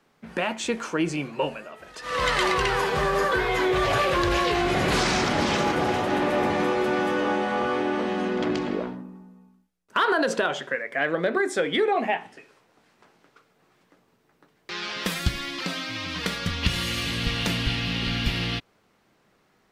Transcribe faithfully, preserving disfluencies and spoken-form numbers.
batshit crazy moment of it. I'm a nostalgia critic. I remember it, so you don't have to.